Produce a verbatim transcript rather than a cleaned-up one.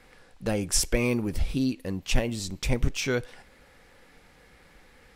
They expand with heat and changes in temperature.